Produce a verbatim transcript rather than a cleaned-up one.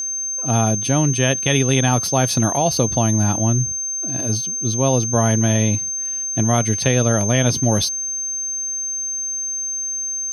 Uh, Joan Jett, Geddy Lee, and Alex Lifeson are also playing that one, as as well as Brian May and Roger Taylor, Alanis Morris.